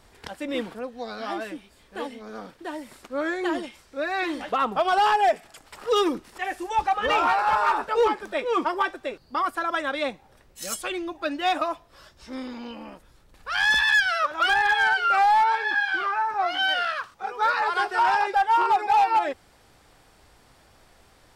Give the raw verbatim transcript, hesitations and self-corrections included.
Así mismo. No puedo, dale. Ay, sí. Dale, no puedo. Dale. Ven, dale. Ven. Vamos. Vamos a darle. Uh. Dale su boca, manín. Ah. Aguántate, aguántate. Uh. Aguántate. Vamos a hacer la vaina bien. Yo no soy ningún pendejo. ¡Ah! ¡Pero ven, ven! ¡Párate, párate! ¡No, no!